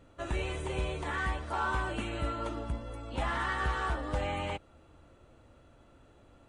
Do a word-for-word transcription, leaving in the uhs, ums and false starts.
The reason I call you Yahweh.